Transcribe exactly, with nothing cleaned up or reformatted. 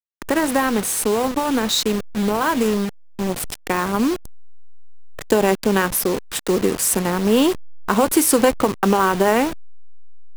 Teraz dáme slovo našim mladým mužkám, ktoré tu nás sú v štúdiu s nami. A hoci sú vekom mladé,